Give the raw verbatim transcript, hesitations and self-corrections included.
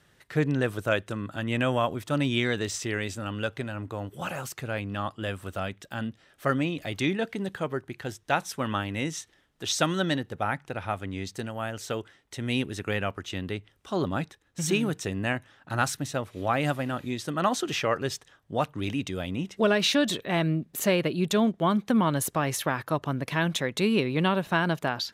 Couldn't live without them. And you know what? We've done a year of this series and I'm looking and I'm going, what else could I not live without? And for me, I do look in the cupboard because that's where mine is. There's some of them in at the back that I haven't used in a while. So to me, it was a great opportunity. Pull them out, mm-hmm. see what's in there and ask myself, why have I not used them? And also to shortlist, what really do I need? Well, I should um, say that you don't want them on a spice rack up on the counter, do you? You're not a fan of that?